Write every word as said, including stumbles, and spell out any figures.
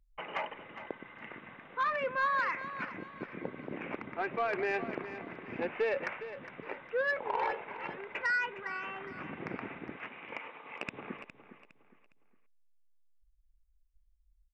Hurry, more! High five, man. That's it. That's it. Good boy. Sideways.